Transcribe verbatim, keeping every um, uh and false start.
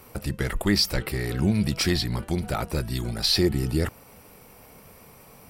per questa che è l'undicesima puntata di una serie di argomenti